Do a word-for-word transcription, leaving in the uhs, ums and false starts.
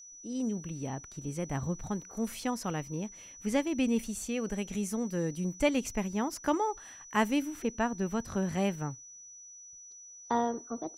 inoubliable qui les aide à reprendre confiance en l'avenir. Vous avez bénéficié, Audrey Grison, de, d'une telle expérience. Comment avez-vous fait part de votre rêve ? Euh, en fait,